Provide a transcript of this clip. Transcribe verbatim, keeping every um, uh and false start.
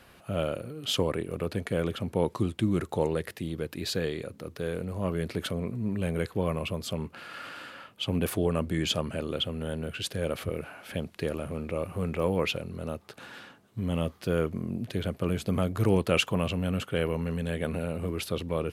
Uh, sorg. Och då tänker jag liksom på kulturkollektivet i sig. Att, att det, nu har vi inte liksom längre kvar något sånt som, som det forna bysamhälle som nu ännu existerar för femtio eller hundra år sedan. Men att, men att uh, till exempel just de här gråterskorna som jag nu skrev om i min egen uh, Hufvudstadsbladet